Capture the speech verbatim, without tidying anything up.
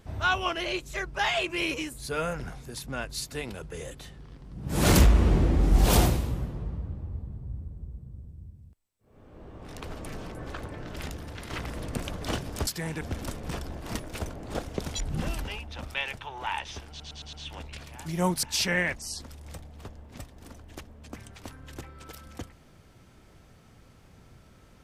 I want to eat your babies! Son, this might sting a bit. Stand it. Who needs a medical license when you got... We don't chance.